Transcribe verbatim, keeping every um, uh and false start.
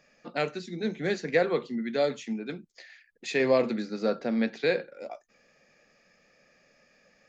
Ertesi gün dedim ki Melisa gel bakayım bir, bir daha ölçeyim dedim. Şey vardı bizde zaten, metre.